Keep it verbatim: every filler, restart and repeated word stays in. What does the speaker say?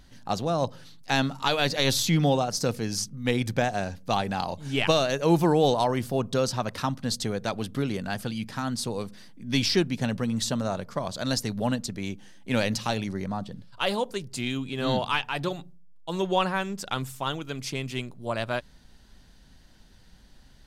as well. Um, I, I assume all that stuff is made better by now. Yeah. But overall, R E four does have a campness to it that was brilliant. I feel like you can sort of, they should be kind of bringing some of that across, unless they want it to be, you know, entirely reimagined. I hope they do. You know, mm. I, I don't, on the one hand, I'm fine with them changing whatever.